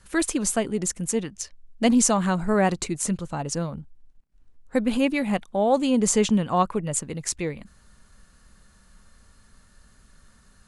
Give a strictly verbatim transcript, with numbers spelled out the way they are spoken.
First he was slightly disconcerted. Then he saw how her attitude simplified his own. Her behavior had all the indecision and awkwardness of inexperience.